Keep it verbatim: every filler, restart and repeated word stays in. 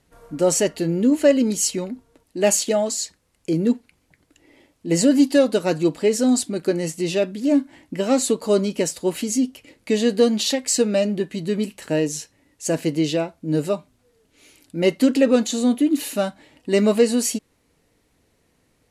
Dans cette nouvelle émission, La science et nous. Les auditeurs de Radio Présence me connaissent déjà bien grâce aux chroniques astrophysiques que je donne chaque semaine depuis deux mille treize. Ça fait déjà neuf ans. Mais toutes les bonnes choses ont une fin, les mauvaises aussi.